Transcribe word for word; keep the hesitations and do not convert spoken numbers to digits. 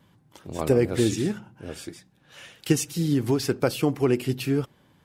Voilà, c'est avec merci. plaisir. Merci. Qu'est-ce qui vaut cette passion pour l'écriture ?